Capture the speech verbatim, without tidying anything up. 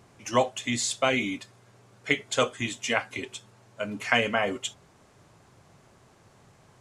He dropped his spade, picked up his jacket, and came out.